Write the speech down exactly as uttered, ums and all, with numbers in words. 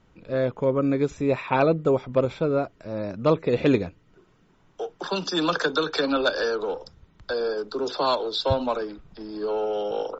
kooban naga siiya xaaladda waxbarashada dalka ee xilligan. runtii marka dalkeena la eego duruufaha uu soo maray iyo